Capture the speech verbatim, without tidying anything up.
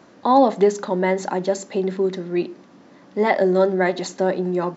All of these comments are just painful to read, let alone register in your